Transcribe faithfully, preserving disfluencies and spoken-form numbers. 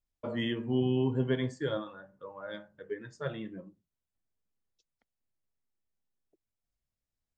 vivo reverenciando, né? Então é, é bem nessa linha mesmo.